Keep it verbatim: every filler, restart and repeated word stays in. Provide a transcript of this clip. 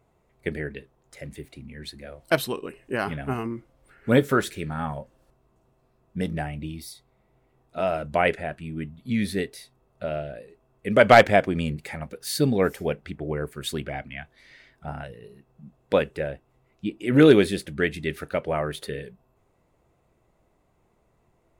compared to ten, fifteen years ago. Absolutely. Yeah. You know, um, when it first came out, mid nineties, uh, BiPAP, you would use it, uh, and by BiPAP, we mean kind of similar to what people wear for sleep apnea. Uh, but uh, it really was just a bridge you did for a couple hours to